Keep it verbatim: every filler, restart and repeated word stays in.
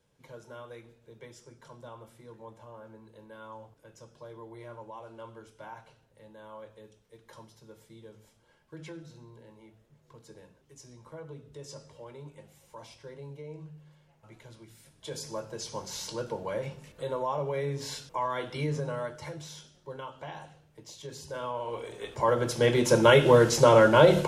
because now they, they basically come down the field one time, and, and now it's a play where we have a lot of numbers back, and now it, it, it comes to the feet of Richards, and, and he puts it in. It's an incredibly disappointing and frustrating game because we just let this one slip away. In a lot of ways, our ideas and our attempts were not bad. It's just now, it, part of it's maybe it's a night where it's not our night.